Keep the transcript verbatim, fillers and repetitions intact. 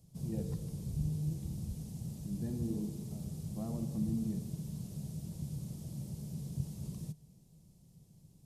Yes. And then we will uh, buy one from India.